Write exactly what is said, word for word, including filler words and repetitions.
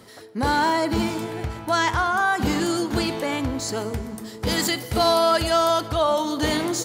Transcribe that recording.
My dear, why are you weeping so? Is it for your golden